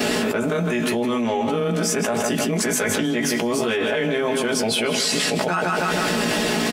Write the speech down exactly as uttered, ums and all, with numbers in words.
la date détournement de, de cet article, donc c'est ça qui l'exposerait à une éventuelle censure, si je comprends pas.